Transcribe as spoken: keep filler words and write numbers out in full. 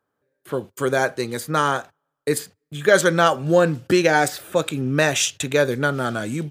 for for that thing. It's not. It's you guys are not one big ass fucking mesh together. No, no, no. You